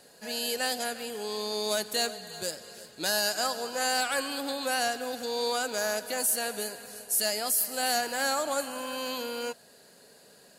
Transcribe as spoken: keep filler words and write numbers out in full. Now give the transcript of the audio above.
أبي لهب وتب ما أغنى عنه ماله وما كسب سيصلى نارا